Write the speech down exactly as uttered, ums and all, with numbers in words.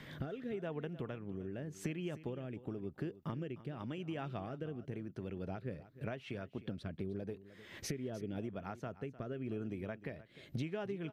அல் கைதாவுடன் தொடர்புள்ள சிரியா போராளி குழுவுக்கு அமெரிக்கா அமைதியாக ஆதரவு தெரிவித்து வருவதாக ரஷ்யா குற்றம் சாட்டியுள்ளது. சிரியாவின் அதிபர் அசாத்தை பதவியிலிருந்து இறக்க ஜிகாதிகள்